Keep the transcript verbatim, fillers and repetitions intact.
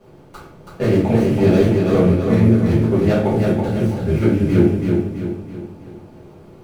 Elle est considérée comme une des premières entreprises de jeux vidéo.